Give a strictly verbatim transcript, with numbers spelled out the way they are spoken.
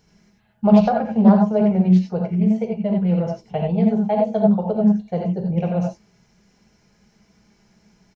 Масштабы финансово-экономического кризиса и темпы его распространения заставили самых опытных специалистов мира восстановить